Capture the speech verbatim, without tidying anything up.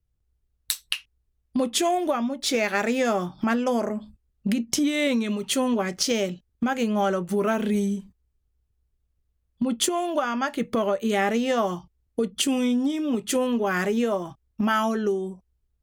Muchungwa muchiek ariyo maloro gitieng' e muchungwa achiel ma ging'olo bur ari. Muchungwa ma kipoko i ariyo ochung' i nyim muchungwa ariyo ma olu.